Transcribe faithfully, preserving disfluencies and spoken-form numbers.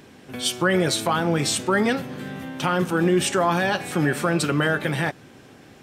Spring is finally springing. Time for a new straw hat from your friends at American Hat.